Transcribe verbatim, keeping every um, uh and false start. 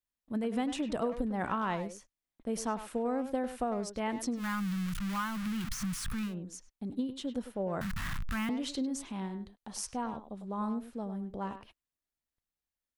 When they ventured to open their eyes, they saw four of their foes dancing round them with wild leaps and screams, and each of the four brandished in his hand a scalp of long flowing black hair.